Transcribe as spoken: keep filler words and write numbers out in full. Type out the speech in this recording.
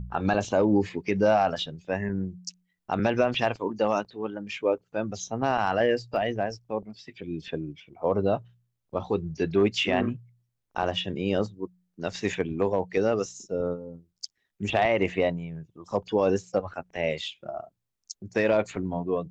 عمال اسوف وكده علشان فاهم. عمال بقى مش عارف اقول ده وقته ولا مش وقته فاهم. بس انا عليا يا اسطى عايز عايز اطور نفسي في ال- في ال- في الحوار ده، واخد دويتش امم يعني، علشان ايه اظبط نفسي في اللغة وكده. بس آه، مش عارف يعني الخطوة لسه ما خدتهاش. فانت ايه رأيك في الموضوع ده؟